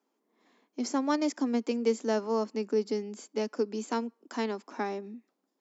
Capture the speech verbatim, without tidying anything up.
if someone is committing this level of negligence there could be some kind of crime